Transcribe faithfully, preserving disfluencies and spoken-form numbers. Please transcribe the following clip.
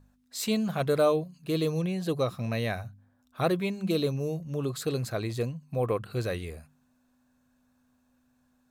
चीन हादोराव गेलेमुनि जौगाखांनाया हार्बिन गेलेमु मुलुगसोलोंसालिजों मदद होजायो।